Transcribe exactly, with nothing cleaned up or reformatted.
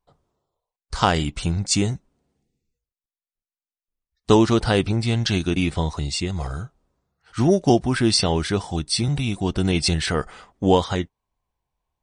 太平间。都说太平间这个地方很邪门，如果不是小时候经历过的那件事儿，我还